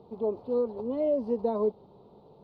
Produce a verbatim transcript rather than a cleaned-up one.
دکتر نه زده